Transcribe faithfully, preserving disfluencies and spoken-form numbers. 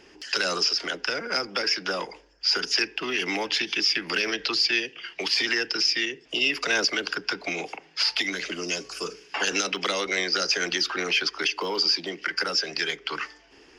трябва да се смята. Аз бях си дал сърцето, емоциите си, времето си, усилията си и в крайна сметка тъкмо стигнахме до някаква една добра организация на детско-юношеска школа с един прекрасен директор.